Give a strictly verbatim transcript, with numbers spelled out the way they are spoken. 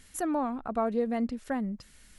Some more about your inventive friend.